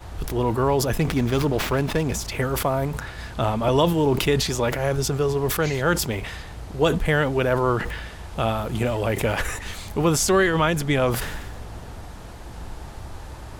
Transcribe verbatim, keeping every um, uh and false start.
with the little girls. I think the invisible friend thing is terrifying. Um, I love the little kid. She's like, I have this invisible friend. He hurts me. What parent would ever, uh, you know, like, uh, well, the story reminds me of